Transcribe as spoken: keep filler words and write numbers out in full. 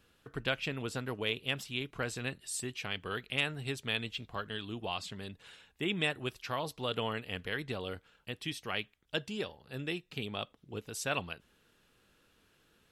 Production was underway. M C A president Sid Sheinberg and his managing partner Lew Wasserman, they met with Charles Bluhdorn and Barry Diller and to strike a deal, and they came up with a settlement.